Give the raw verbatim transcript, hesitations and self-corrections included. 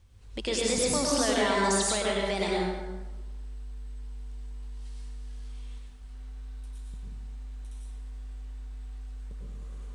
because this will slow down the spread of venom.